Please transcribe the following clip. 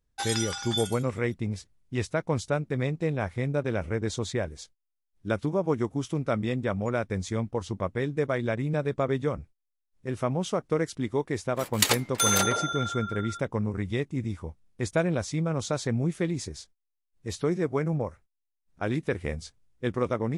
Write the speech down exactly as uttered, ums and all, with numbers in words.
serie obtuvo buenos ratings y está constantemente en la agenda de las redes sociales. Latúba Boyokustun también llamó la atención por su papel de bailarina de pabellón. El famoso actor explicó que estaba contento con el éxito en su entrevista con Nurrijet y dijo: estar en la cima nos hace muy felices. Estoy de buen humor. Ali Tergens, el protagonista